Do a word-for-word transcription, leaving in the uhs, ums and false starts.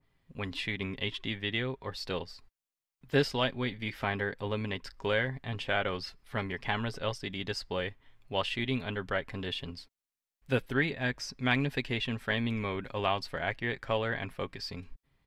when shooting H D video or stills. This lightweight viewfinder eliminates glare and shadows from your camera's L C D display while shooting under bright conditions. The three X magnification framing mode allows for accurate color and focusing.